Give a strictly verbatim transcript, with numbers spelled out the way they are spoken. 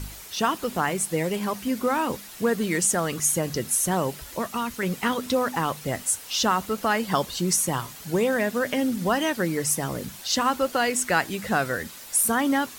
Shopify's there to help you grow. Whether you're selling scented soap or offering outdoor outfits, Shopify helps you sell. Wherever and whatever you're selling, Shopify's got you covered. Sign up